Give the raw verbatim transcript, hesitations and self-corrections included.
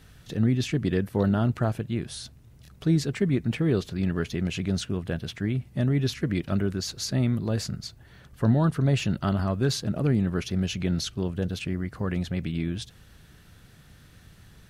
and redistributed for nonprofit use. Please attribute materials to the University of Michigan School of Dentistry and redistribute under this same license. For more information on how this and other University of Michigan School of Dentistry recordings may be used,